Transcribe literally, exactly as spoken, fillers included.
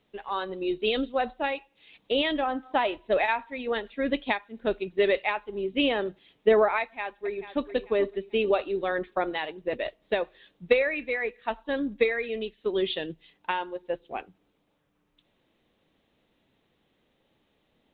on the museum's website and on site. So after you went through the Captain Cook exhibit at the museum, there were iPads where you took the quiz to see what you learned from that exhibit. So very, very custom, very unique solution um, with this one.